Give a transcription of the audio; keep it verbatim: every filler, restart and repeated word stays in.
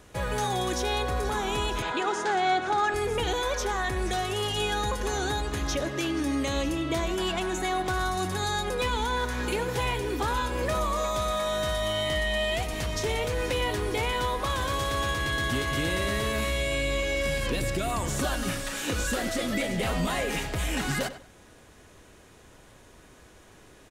Đủ trên mây điệu xòe thôn nữ tràn đầy yêu thương, chợ tình nơi đây anh gieo bao thương nhớ, tiếng khen vang núi trên biển đeo mây. Yeah, yeah. Let's go. Xuân, xuân trên biển đeo mây.